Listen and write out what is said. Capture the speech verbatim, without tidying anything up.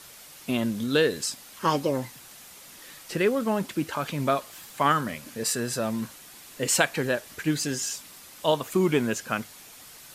and Liz. Hi there. Today we're going to be talking about farming. This is um, a sector that produces all the food in this country.